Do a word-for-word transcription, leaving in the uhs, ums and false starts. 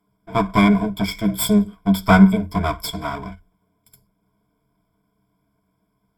Parteien unterstützen und dann internationale.